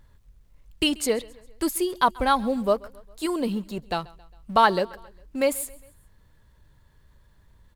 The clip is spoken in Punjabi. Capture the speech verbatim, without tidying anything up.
ਟੀਚਰ, ਤੁਸੀਂ ਆਪਣਾ ਹੋਮਵਰਕ ਕਿਉਂ ਨਹੀਂ ਕੀਤਾ? ਬਾਲਕ, ਮਿਸ